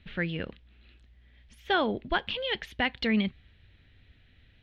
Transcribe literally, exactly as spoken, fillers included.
for you. So, what can you expect during a